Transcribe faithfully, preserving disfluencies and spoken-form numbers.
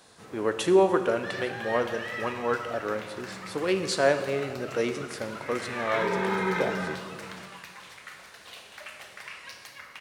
We were too overdone to make more than one-word utterances, so waiting silently in the blazing sun, closing our eyes against the dusk.